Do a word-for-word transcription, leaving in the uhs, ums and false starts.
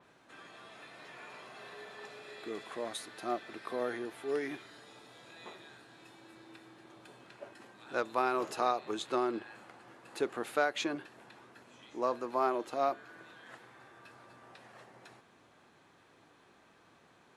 Go across the top of the car here for you. That vinyl top was done to perfection. Love the vinyl top.